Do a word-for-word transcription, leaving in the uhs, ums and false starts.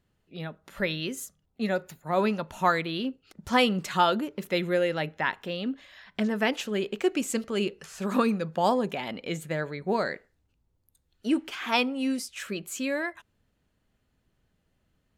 you know, praise, you know, throwing a party, playing tug if they really like that game. And eventually it could be simply throwing the ball again is their reward. You can use treats here.